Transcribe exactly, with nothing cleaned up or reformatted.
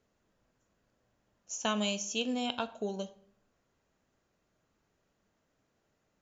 самые сильные акулы